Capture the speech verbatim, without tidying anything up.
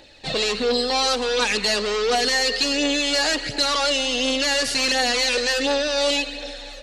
يخلف الله وعده ولكن أكثر الناس لا يعلمون